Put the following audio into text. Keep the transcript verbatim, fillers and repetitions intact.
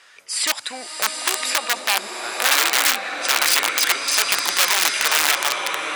Surtout, on coupe son portable. Ça, c'est bon, ça tu le coupes avant, mais tu le règles après.